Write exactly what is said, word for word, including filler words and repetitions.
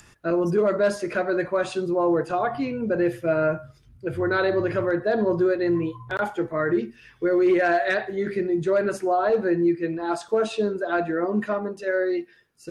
Uh, we'll do our best to cover the questions while we're talking, but if uh, if we're not able to cover it then, we'll do it in the after party, where we uh, you can join us live and you can ask questions, add your own commentary.